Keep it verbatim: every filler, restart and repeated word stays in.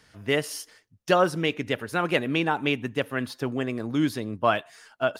This does make a difference. Now, again, it may not make the difference to winning and losing, but uh,